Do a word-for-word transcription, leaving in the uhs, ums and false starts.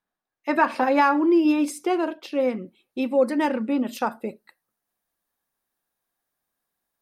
Efallai awn ni i eistedd ar y trên i fod yn erbyn y traffig.